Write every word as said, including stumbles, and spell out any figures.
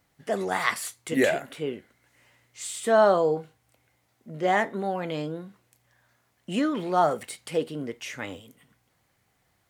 the last to, yeah. to, to. So, that morning, you loved taking the train.